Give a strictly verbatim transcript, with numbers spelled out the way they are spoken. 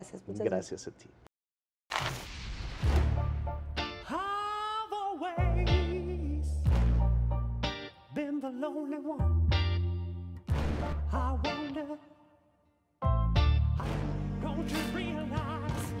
Gracias, muchas gracias. Gracias a ti. I've always been the lonely one. I wonder, don't you realize